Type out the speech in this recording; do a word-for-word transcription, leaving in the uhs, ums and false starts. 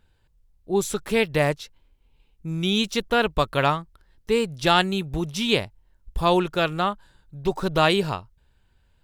उस खेढै च नीच धर-पकड़ां ते जानी-बुज्झियै फाउल करना दुखदाई हा।